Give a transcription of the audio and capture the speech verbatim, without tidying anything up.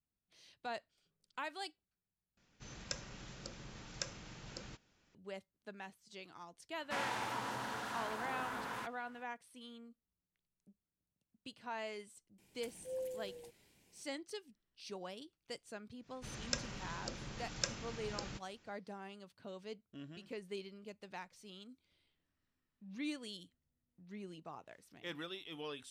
But I've like with the messaging all together, all around around the vaccine, because this like sense of joy that some people seem to have, that people they don't like are dying of COVID mm-hmm. because they didn't get the vaccine, really, really bothers me. It really, it, well,